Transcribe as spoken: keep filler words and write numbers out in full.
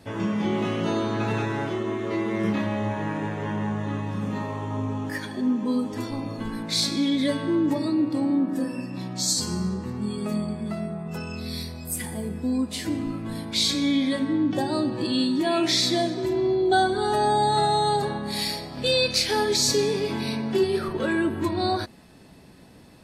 看不透世人妄动的信念，猜不出世人到底要什么，一场戏一会儿过。